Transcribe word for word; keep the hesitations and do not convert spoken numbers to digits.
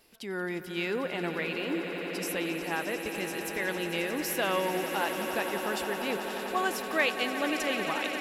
Do a review and a rating, just so you have it, because it's fairly new. So uh, you've got your first review. Well, it's great, and let me tell you why.